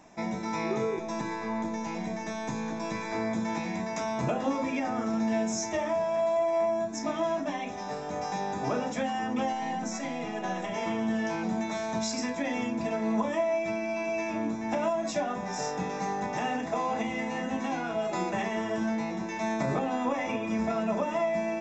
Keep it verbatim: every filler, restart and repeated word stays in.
Nobody understands my mate with a dram glass in her hand. She's a drinking away her troubles and a cold hand another man. Run away, run away.